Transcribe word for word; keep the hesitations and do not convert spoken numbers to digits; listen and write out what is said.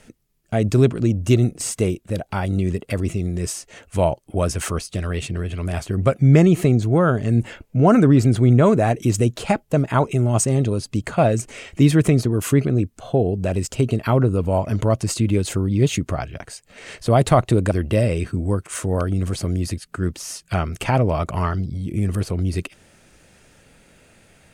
I deliberately didn't state that I knew that everything in this vault was a first-generation original master, but many things were. And one of the reasons we know that is they kept them out in Los Angeles because these were things that were frequently pulled, that is, taken out of the vault and brought to studios for reissue projects. So I talked to a guy the other day who worked for Universal Music Group's um, catalog arm, Universal Music